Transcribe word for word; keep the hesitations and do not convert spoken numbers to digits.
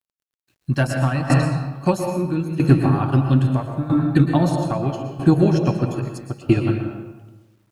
Das heißt, kostengünstige Waren und Waffen im Austausch für Rohstoffe zu exportieren.